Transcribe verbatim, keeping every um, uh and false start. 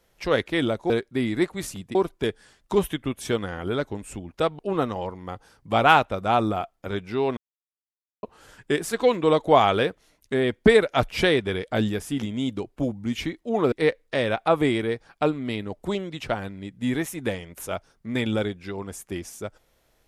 cioè che la Corte dei requisiti, Corte Costituzionale, la consulta, una norma varata dalla Regione eh, secondo la quale eh, per accedere agli asili nido pubblici uno era avere almeno quindici anni di residenza nella regione stessa.